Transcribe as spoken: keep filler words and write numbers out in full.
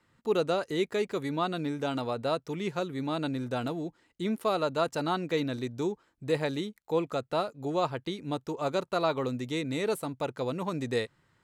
ಮಣಿಪುರದ ಏಕೈಕ ವಿಮಾನ ನಿಲ್ದಾಣವಾದ ತುಲಿಹಲ್ ವಿಮಾನ ನಿಲ್ದಾಣವು ಇಂಫಾಲದ ಚನಾನ್ಗೈನಲ್ಲಿದ್ದು, ದೆಹಲಿ, ಕೋಲ್ಕತ್ತಾ, ಗುವಾಹಟಿ ಮತ್ತು ಅಗರ್ತಲಾಗಳೊಂದಿಗೆ ನೇರ ಸಂಪರ್ಕವನ್ನು ಹೊಂದಿದೆ.